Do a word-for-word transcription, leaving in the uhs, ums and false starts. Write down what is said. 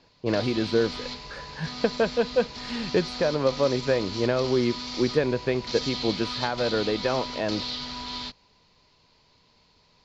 you know, he deserved it. It's kind of a funny thing, you know, we, we tend to think that people just have it or they don't, and